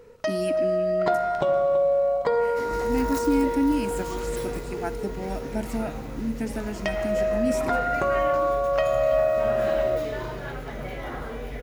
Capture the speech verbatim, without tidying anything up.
I mm, no i właśnie to nie jest zawsze wszystko takie łatwe, bo bardzo mi też zależy na tym, żeby mieć